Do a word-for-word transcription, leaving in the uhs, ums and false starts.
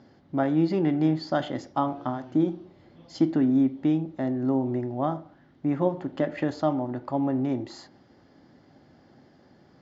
By using the names such as Ang Ah Tee, Sitoh Yih Pin and Lou Mee Wah, we hope to capture some of the common names.